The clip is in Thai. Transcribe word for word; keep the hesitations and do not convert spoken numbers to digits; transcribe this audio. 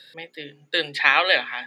ไม่ตื่น ตื่นเช้าเลยเหรอคะ?